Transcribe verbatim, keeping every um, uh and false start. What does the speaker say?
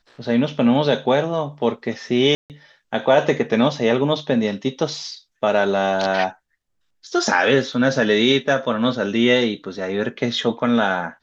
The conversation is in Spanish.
Pues ahí nos ponemos de acuerdo, porque sí, acuérdate que tenemos ahí algunos pendientitos para la, pues tú sabes, una salidita, ponernos al día y pues de ahí ver qué show con la